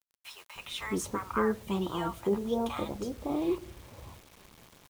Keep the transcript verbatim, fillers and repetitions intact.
few pictures from our video for the weekend.